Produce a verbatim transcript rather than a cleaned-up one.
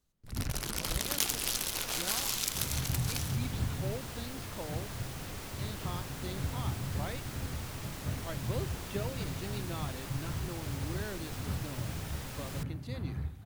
Well, it keeps cold things cold and hot things hot, right? All right, both Joey and Jimmy nodded, not knowing where this was going. Bubba continued.